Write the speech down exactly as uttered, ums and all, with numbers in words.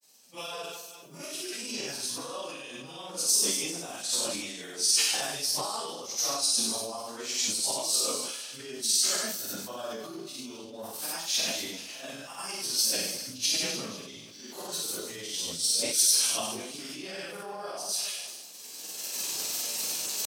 But Wikipedia has grown enormously in that twenty years, and its model of trust and cooperation has also been strengthened by a good deal more fact-checking, and I just think, generally, of course, there are occasional mistakes on Wikipedia and everywhere else.